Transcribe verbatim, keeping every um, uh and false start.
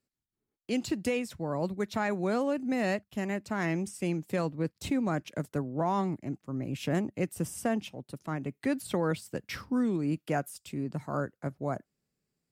In today's world, which I will admit can at times seem filled with too much of the wrong information, it's essential to find a good source that truly gets to the heart of what